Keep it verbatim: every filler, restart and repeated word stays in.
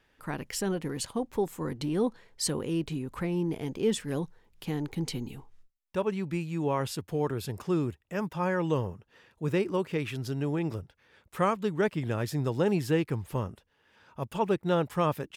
Democratic senator is hopeful for a deal so aid to Ukraine and Israel can continue. W B U R supporters include Empire Loan, with eight locations in New England, proudly recognizing the Lenny Zakem Fund, a public nonprofit